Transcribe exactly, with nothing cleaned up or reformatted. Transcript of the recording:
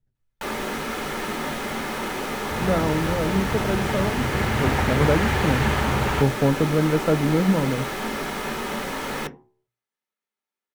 Não, não é muita tradição. Na verdade, sim. Por conta do aniversário do meu irmão, né?